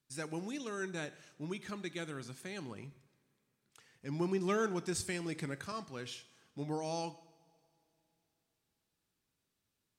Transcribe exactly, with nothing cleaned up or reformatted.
is that when we learn that when we come together as a family, and when we learn what this family can accomplish, when we're all